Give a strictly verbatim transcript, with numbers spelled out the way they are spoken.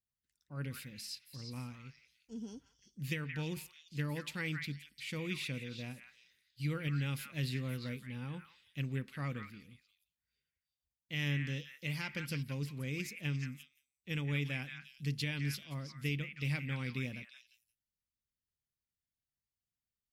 artifice or lie. Mm-hmm. They're both, they're all trying to show each other that you're enough as you are right now, and we're proud of you. And it happens in both ways, and in a way that the gems are, they don't, they have no idea that